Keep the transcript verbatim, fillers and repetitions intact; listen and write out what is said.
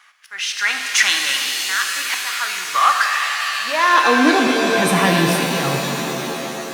For strength training, not because of how you look? Yeah, a little bit because of how you feel.